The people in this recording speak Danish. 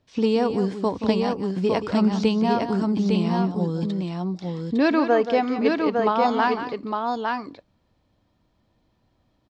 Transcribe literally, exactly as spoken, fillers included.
Flere udfordringer ved at komme længere ud i nærområdet. Nu har du været igennem et, et, meget langt, et meget langt